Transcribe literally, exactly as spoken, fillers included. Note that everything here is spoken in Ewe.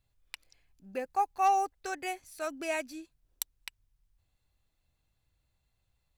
Gbe kɔkɔwo to ɖe sɔgbea dzi.